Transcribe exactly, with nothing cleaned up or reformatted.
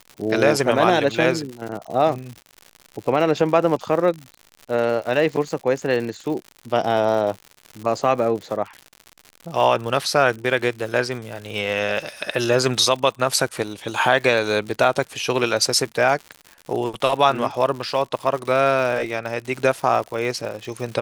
لازم يا وكمان معلم لازم. علشان اه مم. وكمان علشان بعد ما اتخرج آه الاقي فرصة كويسة، لان السوق بقى بقى صعب قوي بصراحة. اه المنافسة كبيرة جدا، لازم يعني آه، لازم تظبط نفسك في ال- في الحاجة بتاعتك في الشغل الأساسي بتاعك. وطبعا مم. محور مشروع التخرج ده يعني هيديك دفعة كويسة. شوف انت